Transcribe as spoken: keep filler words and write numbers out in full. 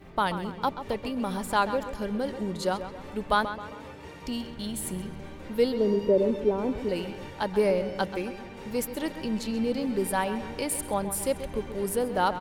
पानी अपतटीय महासागर थर्मल ऊर्जा रूपांतरण टी ई सी ਵਿਲਵਨੀਕਰਨ ਪਲਾਂਟ ਲਈ ਅਧਿਐਨ ਅਤੇ ਵਿਸਤ੍ਰਿਤ ਇੰਜੀਨੀਅਰਿੰਗ ਡਿਜ਼ਾਈਨ ਇਸ ਕਨਸੈਪਟ ਪ੍ਰਪੋਜ਼ਲ ਦਾ